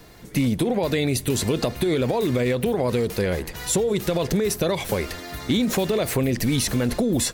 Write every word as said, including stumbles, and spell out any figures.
T I turvateenistus võtab tööle valve- ja turvatöötajaid, soovitavalt meesterahvaid. Info telefonilt viiskümmend kuus